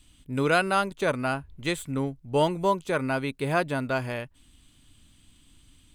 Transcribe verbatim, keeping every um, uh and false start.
ਨੁਰਾਨਾਂਗ ਝਰਨਾ, ਜਿਸ ਨੂੰ ਬੋਂਗ ਬੋਂਗ ਝਰਨਾ ਵੀ ਕਿਹਾ ਜਾਂਦਾ ਹੈ,